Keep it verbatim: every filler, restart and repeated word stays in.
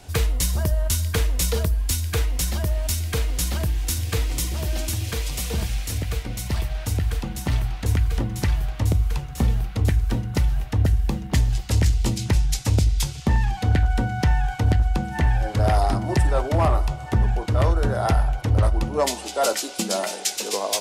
Artística de los